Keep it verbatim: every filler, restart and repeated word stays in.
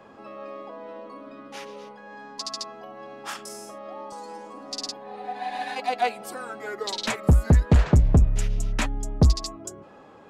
Hey, hey, turn that up.